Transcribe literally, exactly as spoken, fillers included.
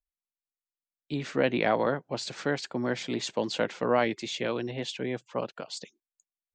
Eve Ready Hour was the first commercially sponsored variety show in the history of broadcasting.